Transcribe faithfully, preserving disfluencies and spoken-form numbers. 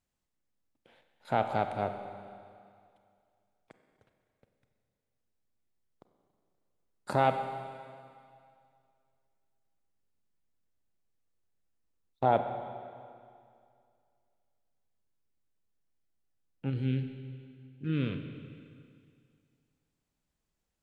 ครับครับครับครับครับอือฮึอืม